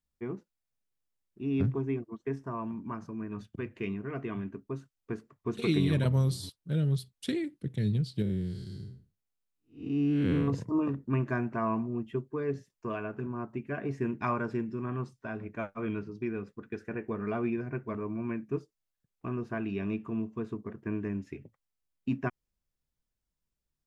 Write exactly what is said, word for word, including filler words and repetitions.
Y ¿Mm? pues digamos que estaba más o menos pequeño, relativamente pues, pues, pues Sí, pequeño. éramos, éramos, sí, pequeños. Yo, Y no sé, eh, me, me encantaba mucho pues toda la temática y sien- ahora siento una nostálgica viendo esos videos porque es que recuerdo la vida, recuerdo momentos cuando salían y cómo fue súper tendencia. Y